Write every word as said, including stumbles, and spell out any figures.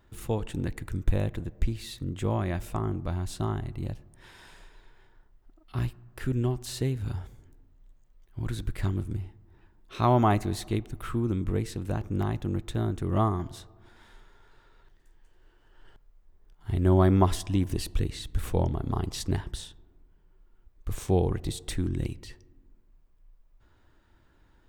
fortune that could compare to the peace and joy I found by her side, yet I could not save her. What has become of me? How am I to escape the cruel embrace of that night and return to her arms? I know I must leave this place before my mind snaps, before it is too late.